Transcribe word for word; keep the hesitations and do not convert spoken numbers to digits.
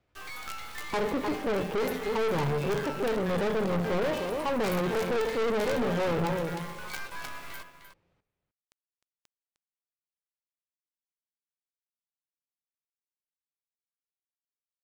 Artifizialki, hau da, gizkiaren eragin hau da, daiteke uraren egoera.